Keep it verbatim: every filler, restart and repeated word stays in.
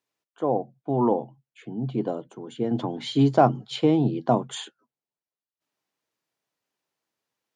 宙部落群体的祖先从西藏迁移到此。